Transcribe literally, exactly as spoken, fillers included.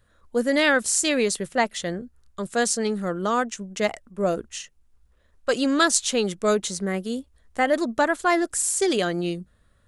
with an air of serious reflection, unfastening her large jet brooch. "But you must change brooches, Maggie. That little butterfly looks silly on you."